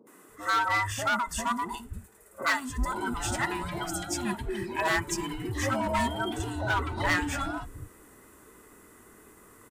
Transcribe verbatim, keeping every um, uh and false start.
হাওড়ার সংসদ সদনে আয়োজিত অনুষ্ঠানে উপস্থিত ছিলেন রাজ্যের সমবায় মন্ত্রী বাবু রায়।